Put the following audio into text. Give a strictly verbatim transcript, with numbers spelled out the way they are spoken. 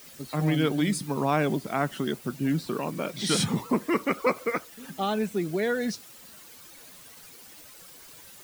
That's I mean, at least Mariah was actually a producer on that show. Honestly, where is